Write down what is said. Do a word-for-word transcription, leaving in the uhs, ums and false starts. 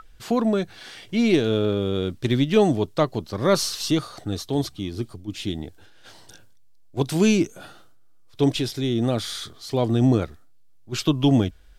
формы и э, переведем вот так вот раз всех на эстонский язык обучения. Вот вы, в том числе и наш славный мэр, вы что думаете?